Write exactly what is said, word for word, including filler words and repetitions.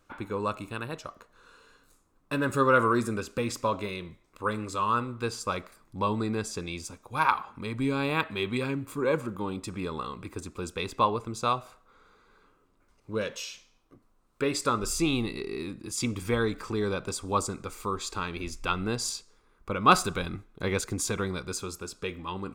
happy-go-lucky kind of hedgehog. And then for whatever reason, this baseball game brings on this like loneliness, and he's like, wow, maybe I am, maybe I'm forever going to be alone, because he plays baseball with himself, which, based on the scene, it, it seemed very clear that this wasn't the first time he's done this, but it must have been, I guess, considering that this was this big moment